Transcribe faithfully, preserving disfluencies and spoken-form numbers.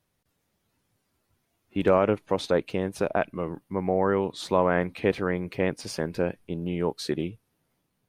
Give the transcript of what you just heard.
He died of prostate cancer at Memorial Sloan Kettering Cancer Center in New York City.